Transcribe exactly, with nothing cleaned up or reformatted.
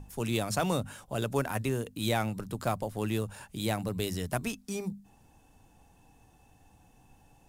portfolio yang sama walaupun ada yang bertukar portfolio yang berbeza. Tapi im-